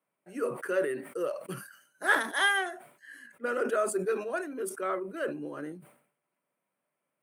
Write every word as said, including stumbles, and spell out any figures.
You're cutting up. Mello Johnson, good morning, Miss Carver. Good morning.